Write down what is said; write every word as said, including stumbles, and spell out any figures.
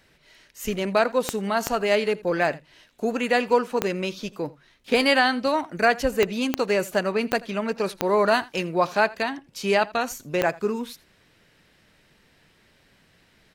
Sin embargo, su masa de aire polar cubrirá el Golfo de México, generando rachas de viento de hasta noventa kilómetros por hora en Oaxaca, Chiapas, Veracruz,